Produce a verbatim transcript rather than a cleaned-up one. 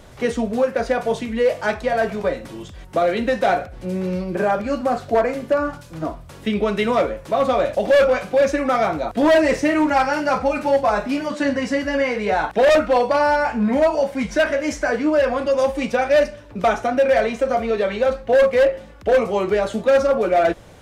que su vuelta sea posible aquí a la Juventus. Vale, voy a intentar. Mm, Rabiot más cuarenta, no. cincuenta y nueve, vamos a ver. Ojo, puede, puede ser una ganga. Puede ser una ganga. Paul Pogba tiene ochenta y seis de media. Paul Pogba, nuevo fichaje de esta Juve. De momento dos fichajes bastante realistas, amigos y amigas, porque Paul vuelve a su casa, vuelve a la